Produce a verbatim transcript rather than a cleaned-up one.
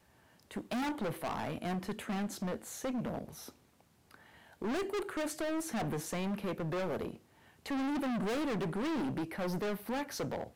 to amplify and to transmit signals. Liquid crystals have the same capability, to an even greater degree because they're flexible.